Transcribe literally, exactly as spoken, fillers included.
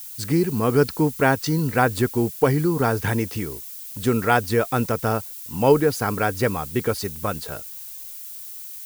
राजगिर मगधको प्राचीन राज्यको पहिलो राजधानी थियो, जुन राज्य अन्ततः मौर्य साम्राज्यमा विकसित बन्छ।